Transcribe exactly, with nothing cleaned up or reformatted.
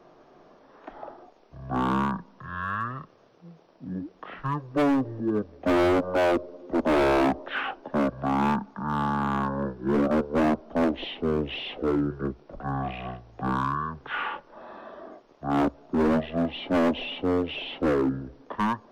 Após essa ascensão, o que